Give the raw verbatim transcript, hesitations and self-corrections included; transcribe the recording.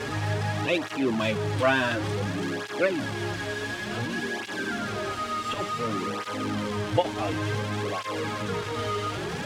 Thank you, my friend. Great. Super vocal.